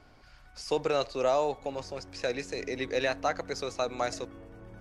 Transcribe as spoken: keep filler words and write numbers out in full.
sobrenatural, como eu sou um especialista, ele, ele ataca pessoas que sabem mais sobre